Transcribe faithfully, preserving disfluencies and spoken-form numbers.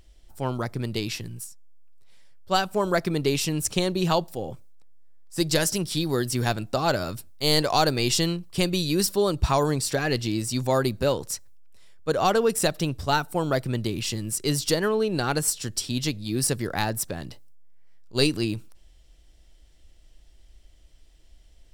Platform recommendations. Platform recommendations can be helpful. Suggesting keywords you haven't thought of, and automation can be useful in powering strategies you've already built. But auto-accepting platform recommendations is generally not a strategic use of your ad spend. Lately,